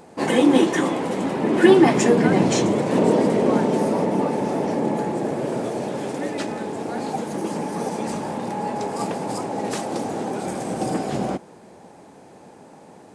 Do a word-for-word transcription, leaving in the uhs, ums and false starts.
Pre-Metro. Pre-Metro connection.